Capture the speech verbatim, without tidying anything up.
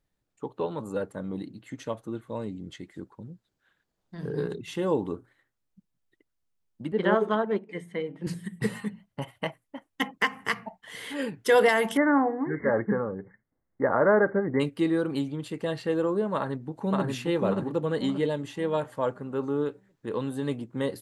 Çok da olmadı zaten, böyle iki üç haftadır falan ilgimi çekiyor konu. Hı hı. Ee, şey oldu. Bir de Biraz böyle daha bekleseydin. Çok erken olmuş. çok erken oluyor. Ya ara ara tabii denk geliyorum, ilgimi çeken şeyler oluyor ama hani bu konuda bir şey var. Burada bana iyi gelen bir şey var, farkındalığı ve onun üzerine gitme